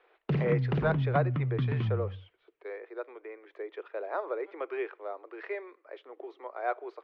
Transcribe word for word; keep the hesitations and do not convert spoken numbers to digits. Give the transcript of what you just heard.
שירדתי ב-שש שלוש, זאת יחידת מודיעין מבצעית של חיל הים, אבל הייתי מדריך, והמדריכים, יש לנו קורס, היה קורס